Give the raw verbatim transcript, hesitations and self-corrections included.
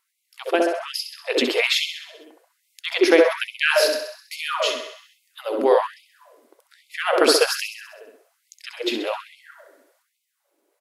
You'll find some education. You can train with the best coach in the world. If you're not persistent, it'll let you know.